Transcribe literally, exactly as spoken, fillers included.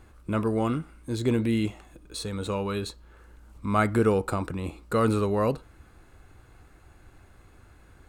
Number one is going to be, same as always, my good old company, Gardens of the World.